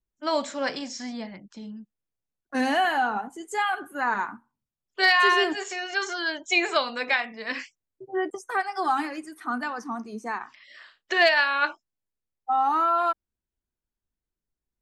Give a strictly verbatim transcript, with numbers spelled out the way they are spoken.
露出了一只眼睛。嗯，是这样子啊，对啊，就是这其实就是惊悚的感觉。就是就是他那个网友一直藏在我床底下。对啊，哦，